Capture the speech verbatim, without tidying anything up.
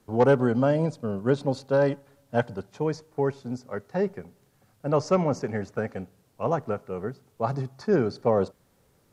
whatever remains from the original state after the choice portions are taken. I know someone sitting here is thinking, well, I like leftovers. Well, I do too, as far as